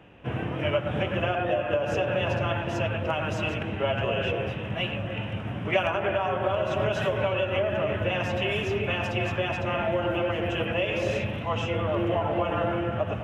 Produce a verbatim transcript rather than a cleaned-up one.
Picked it up at uh, set fast time for the second time this season. Congratulations. Thank you. We got a one hundred dollar bonus crystal coming in here from Fast Tees. Fast Tees Fast Time Award in memory of Jim Nace. Of course, you are a former winner of the